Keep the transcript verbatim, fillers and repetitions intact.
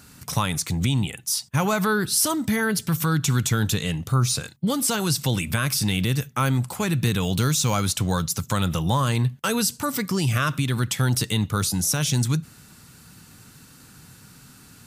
client's convenience. However, some parents preferred to return to in-person. Once I was fully vaccinated, I'm quite a bit older, so I was towards the front of the line, I was perfectly happy to return to in-person sessions with